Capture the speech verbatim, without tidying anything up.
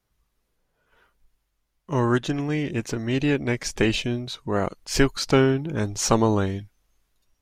Originally its immediate next stations were at Silkstone and Summer Lane.